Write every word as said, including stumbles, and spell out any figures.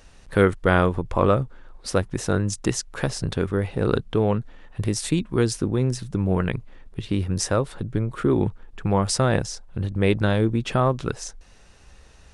Curved brow of Apollo was like the sun's disk crescent over a hill at dawn, and his feet were as the wings of the morning, but he himself had been cruel to Marsyas, and had made Niobe childless.